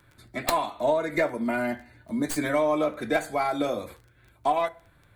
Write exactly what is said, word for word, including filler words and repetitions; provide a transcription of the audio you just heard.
and art all together, man. I'm mixing it all up because that's what I love. Art,